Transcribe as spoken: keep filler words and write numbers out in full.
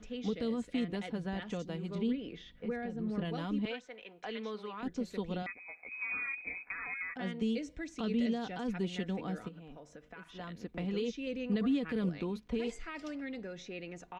मुतवफ़ी दस हजार चौदह हिजरी। इसका दूसरा नाम है अल-मौज़ूआत अस-सुग़रा। अज़दी कबीला अज़द शुनुआ से हैं। इस्लाम से पहले नबी अकरम दोस्त थे।